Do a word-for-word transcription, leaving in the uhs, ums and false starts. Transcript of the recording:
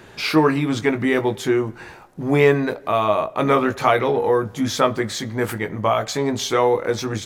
sure he was going to be able to win uh, another title or do something significant in boxing. And so as a result,